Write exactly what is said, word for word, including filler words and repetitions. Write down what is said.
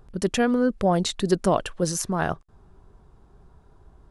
but the terminal point to the thought was a smile.